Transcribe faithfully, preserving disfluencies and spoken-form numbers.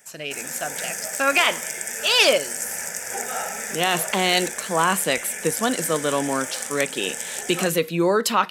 Fascinating subject. So again, is. Yes, and classics. This one is a little more tricky because if you're talking